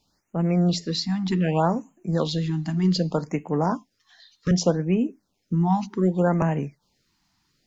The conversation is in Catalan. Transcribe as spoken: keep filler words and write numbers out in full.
L'administració en general i els ajuntaments en particular fan servir molt programari.